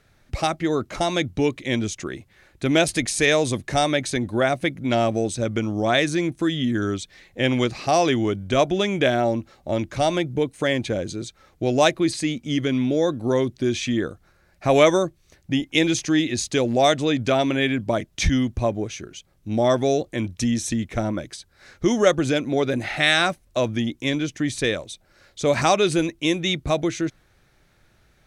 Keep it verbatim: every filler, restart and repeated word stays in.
popular comic book industry. Domestic sales of comics and graphic novels have been rising for years, and with Hollywood doubling down on comic book franchises, we'll likely see even more growth this year. However, the industry is still largely dominated by two publishers, Marvel and D C Comics, who represent more than half of the industry sales. So how does an indie publisher